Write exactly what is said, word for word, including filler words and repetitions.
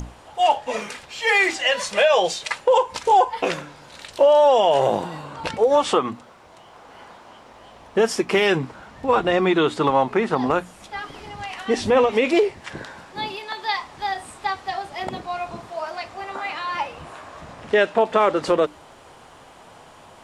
Oh, jeez, it smells. Oh, oh, oh, awesome. That's the can. What, the hammy is still in one piece, I'm like. You smell it, Mickey? No, you know the, the stuff that was in the bottle before, like went in my eyes. Yeah, it popped out, it sort of...